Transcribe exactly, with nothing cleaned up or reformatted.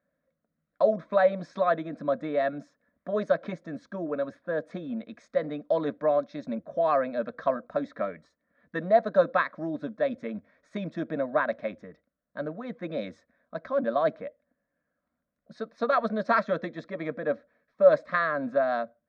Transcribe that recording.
Old flames sliding into my D Ms. Boys I kissed in school when I was thirteen, extending olive branches and inquiring over current postcodes. The never-go-back rules of dating seem to have been eradicated. And the weird thing is, I kind of like it. So, so that was Natasha, I think, just giving a bit of first-hand uh,